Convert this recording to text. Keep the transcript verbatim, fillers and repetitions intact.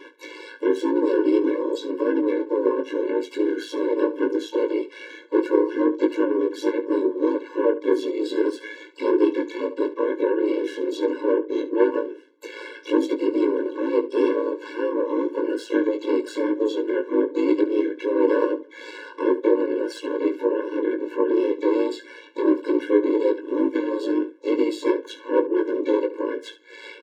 We forward emails inviting alcohol traders to sign up for the study, which will help determine exactly what heart diseases can be detected by variations in heartbeat rhythm. Just to give you an idea of how often a study takes samples of your heartbeat if you join up, I've been in this study for one hundred forty-eight days and have contributed one thousand eighty-six heart rhythm data points.